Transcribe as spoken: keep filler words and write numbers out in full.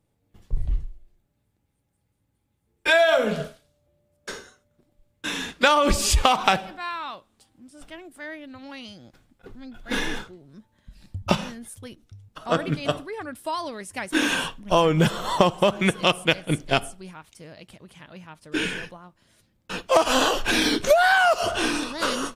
Dude! No shot! What about? This is getting very annoying. I'm having brain boom. And sleep. Already oh, gained no. three hundred followers, guys. Oh no! Oh, no, it's, no, it's, no, it's, no. It's, we have to. I can't. We can't. We have to. Radio Blau. Oh, no! And then